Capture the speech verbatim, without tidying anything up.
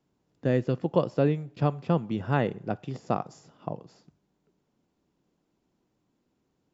there is a food court selling Cham Cham behind Lakeisha's house